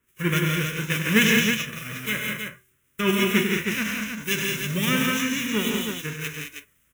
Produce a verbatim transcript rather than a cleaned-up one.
Everybody understands the definition right there. So we can test this one single